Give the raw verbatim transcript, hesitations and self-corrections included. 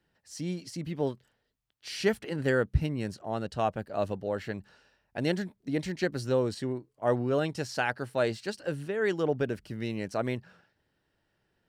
see see people shift in their opinions on the topic of abortion. And the, inter- the internship is those who are willing to sacrifice just a very little bit of convenience. I mean,